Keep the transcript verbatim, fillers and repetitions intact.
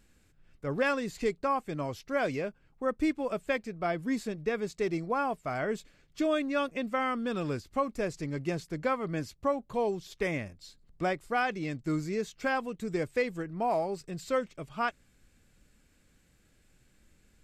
The rallies kicked off in Australia, where people affected by recent devastating wildfires joined young environmentalists protesting against the government's pro-coal stance. Black Friday enthusiasts traveled to their favorite malls in search of hot